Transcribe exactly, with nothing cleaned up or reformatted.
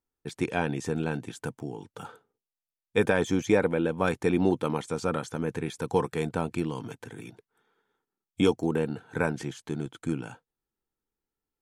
esti ääni sen läntistä puolta. Etäisyys järvelle vaihteli muutamasta sadasta metristä korkeintaan kilometriin. Jokunen ränsistynyt kylä.